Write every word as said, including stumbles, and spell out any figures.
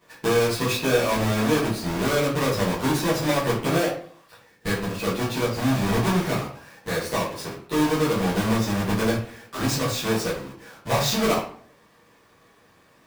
えー、そして、あの、名物、大屋根プラザのクリスマスマーケットも、えー、今年はじゅういちがつにじゅうろくにちから、えー、スタートする。ということで、もう年末に向けてね、クリスマス商戦、真っしぐら、